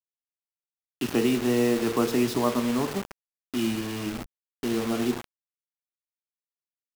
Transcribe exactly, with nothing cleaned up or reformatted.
y feliz de, de poder seguir sumando minutos y, y de un equipo.